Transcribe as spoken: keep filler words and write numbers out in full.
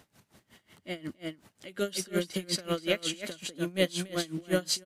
And, and it goes it through and takes out all the extra stuff that you miss when just